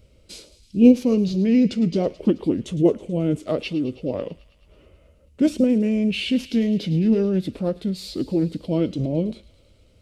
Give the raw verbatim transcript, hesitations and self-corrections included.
Law firms need to adapt quickly to what clients actually require. This may mean shifting to new areas of practice according to client demand,